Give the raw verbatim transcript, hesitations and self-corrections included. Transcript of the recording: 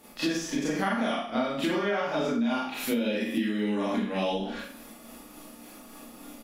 just, it's a cracker. Um, Julia has a knack for ethereal rock and roll.